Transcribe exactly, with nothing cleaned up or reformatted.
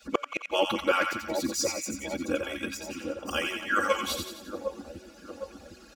Welcome back to Music Scenes and Music That Made Us. I am your host,